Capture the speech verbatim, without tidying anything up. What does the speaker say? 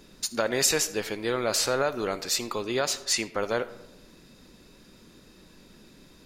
daneses defendieron la sala durante cinco días sin perder